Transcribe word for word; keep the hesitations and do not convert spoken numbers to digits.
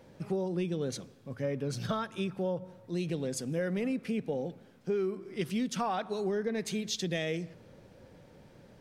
equal legalism, okay? Does not equal legalism. There are many people who, if you taught what we're going to teach today,